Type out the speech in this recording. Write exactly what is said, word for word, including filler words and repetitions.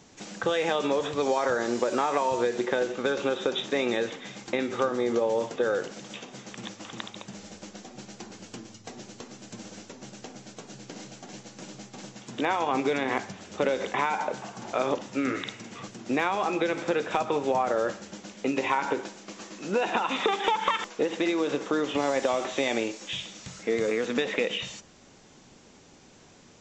Clay held most of the water in, but not all of it because there's no such thing as impermeable dirt. Now I'm gonna ha put a ha uh, mm. Now I'm gonna put a cup of water into half of. This video was approved by my dog Sammy. Here you go. Here's a biscuit.